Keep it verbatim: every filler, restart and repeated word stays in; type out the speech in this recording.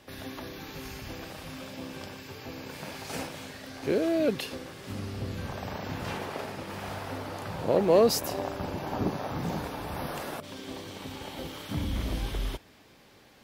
Good. Almost.